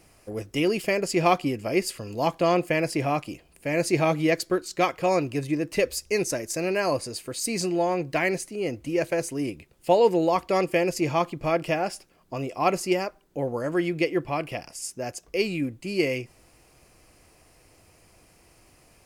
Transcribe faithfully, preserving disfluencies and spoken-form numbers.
with daily fantasy hockey advice from Locked On Fantasy Hockey. Fantasy hockey expert Scott Cullen gives you the tips, insights, and analysis for season-long Dynasty and D F S League. Follow the Locked On Fantasy Hockey podcast on the Odyssey app or wherever you get your podcasts. That's A U D A